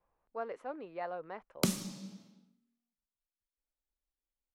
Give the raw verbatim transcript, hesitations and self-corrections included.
Well, it's only yellow metal.